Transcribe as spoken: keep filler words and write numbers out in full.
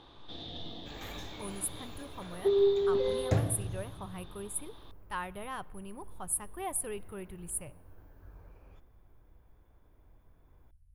অনুষ্ঠানটোৰ সময়ত আপুনি আমাক যিদৰে সহায় কৰিছিল তাৰ দ্বাৰা আপুনি মোক সঁচাকৈয়ে আচৰিত কৰি তুলিছে।